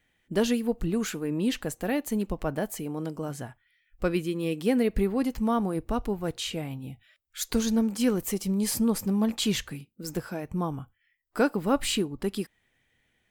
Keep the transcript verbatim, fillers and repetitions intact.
Даже его плюшевый Мишка старается не попадаться ему на глаза. Поведение Генри приводит маму и папу в отчаяние. «Что же нам делать с этим несносным мальчишкой?» – вздыхает мама. «Как вообще у таких